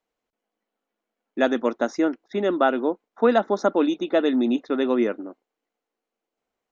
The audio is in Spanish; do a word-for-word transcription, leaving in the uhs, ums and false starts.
La deportación, sin embargo, fue la fosa política del ministro de gobierno.